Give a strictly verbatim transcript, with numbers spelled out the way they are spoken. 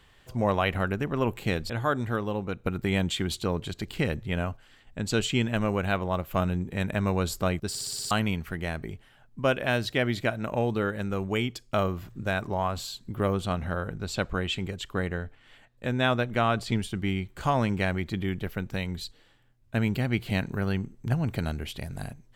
more lighthearted. They were little kids. It hardened her a little bit, but at the end, she was still just a kid, you know? And so she and Emma would have a lot of fun, and, and Emma was like the signing for Gabby. But as Gabby's gotten older and the weight of that loss grows on her, the separation gets greater. And now that God seems to be calling Gabby to do different things, I mean, Gabby can't really, no one can understand that.